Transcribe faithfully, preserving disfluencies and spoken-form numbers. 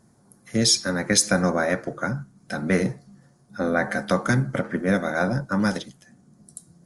És en aquesta nova època, també, en la que toquen per primera vegada a Madrid.